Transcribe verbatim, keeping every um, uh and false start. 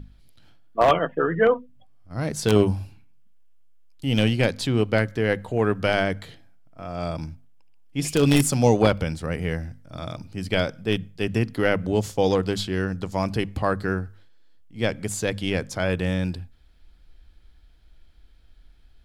All right, here we go. All right, so, you know, you got Tua back there at quarterback. Um, he still needs some more weapons right here. Um, he's got they they did grab Will Fuller this year, Devontae Parker. You got Gesicki at tight end.